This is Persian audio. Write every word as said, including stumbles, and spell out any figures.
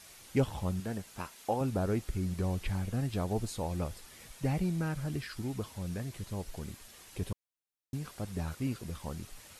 یا خواندن فعال برای پیدا کردن جواب سوالات. در این مرحله شروع به خواندن کتاب کنید. کتاب عمیق و دقیق بخوانید